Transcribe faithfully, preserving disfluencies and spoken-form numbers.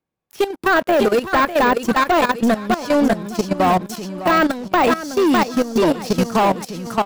请拍底落加加一摆两箱两千五，加两摆四箱两千块。